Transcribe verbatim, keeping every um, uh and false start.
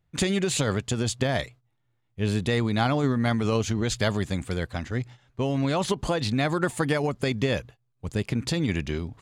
continue to serve it to this day. It is a day we not only remember those who risked everything for their country, but when we also pledge never to forget what they did, what they continue to do